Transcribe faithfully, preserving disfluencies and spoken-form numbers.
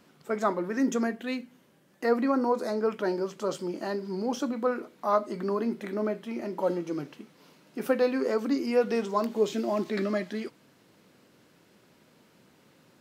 For example, within geometry, everyone knows angle, triangles, trust me, and most of people are ignoring trigonometry and coordinate geometry. If I tell you every year there is one question on trigonometry